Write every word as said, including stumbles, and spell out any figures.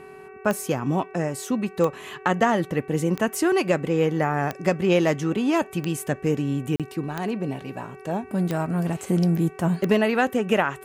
Passiamo eh, subito ad altre presentazioni. Gabriella, Gabriella Giuria, attivista per i diritti umani, ben arrivata. Buongiorno, grazie dell'invito. E ben arrivata e grazie